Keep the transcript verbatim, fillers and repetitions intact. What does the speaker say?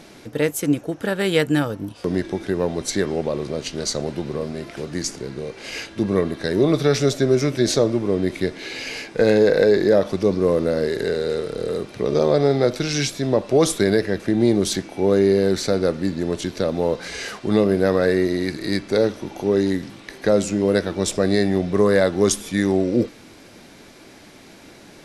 Predsjednik uprave jedne od njih. Mi pokrivamo cijelu obalu, znači ne samo Dubrovnik, od Istre do Dubrovnika i unutrašnjosti, međutim sam Dubrovnik je jako dobro onaj, prodavan na tržištima. Postoje nekakvi minusi koje sada vidimo, čitamo u novinama i, i tako, koji kazuju o nekakvom smanjenju broja gostiju u